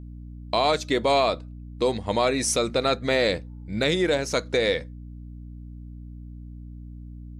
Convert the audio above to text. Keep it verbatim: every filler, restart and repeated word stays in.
आज के बाद तुम हमारी सल्तनत में नहीं रह सकते।